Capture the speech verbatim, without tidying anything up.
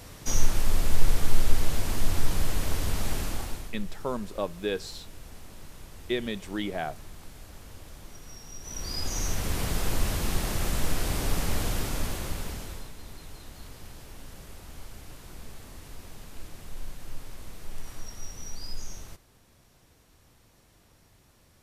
in terms of this image rehab.